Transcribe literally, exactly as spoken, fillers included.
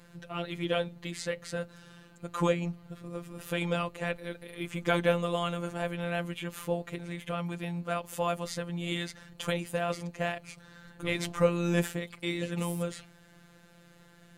if you don't desex a, a queen, a, a female cat, if you go down the line of having an average of four kittens each time within about five or seven years, twenty thousand cats, it's prolific, it is enormous.